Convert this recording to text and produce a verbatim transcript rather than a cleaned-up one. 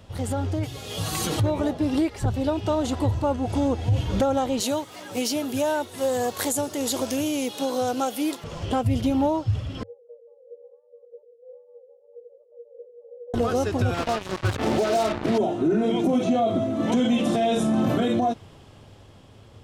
Présenter pour le public, ça fait longtemps, je ne cours pas beaucoup dans la région et j'aime bien euh, présenter aujourd'hui pour euh, ma ville, la ville du Meaux. Voilà pour le podium deux mille treize.